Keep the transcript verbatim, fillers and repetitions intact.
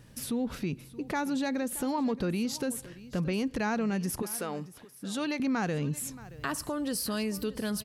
surf e casos de agressão a motoristas também entraram na discussão. Júlia Guimarães. As condições do transporte